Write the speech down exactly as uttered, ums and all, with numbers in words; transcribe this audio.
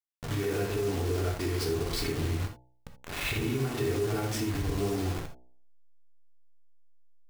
Priadateľom moderácie z Európskej únie. Prijímate relácii plnou